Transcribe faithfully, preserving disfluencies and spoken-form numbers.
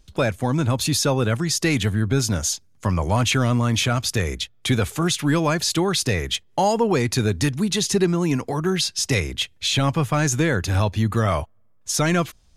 platform that helps you sell at every stage of your business. From the launch your online shop stage, to the first real-life store stage, all the way to the did we just hit a million orders stage, Shopify's there to help you grow. Sign up